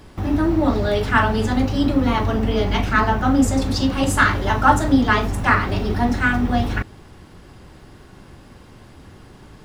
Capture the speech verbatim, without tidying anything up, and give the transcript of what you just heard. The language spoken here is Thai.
ไม่ต้องห่วงเลยค่ะเรามีเจ้าหน้าที่ดูแลบนเรือนะคะแล้วก็มีเสื้อชูชีพให้ใส่แล้วก็จะมีไลฟ์การ์ดเนี่ยอยู่ข้างๆด้วยค่ะ